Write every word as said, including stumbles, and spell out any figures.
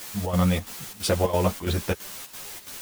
vuonna, niin se voi olla kyllä sitten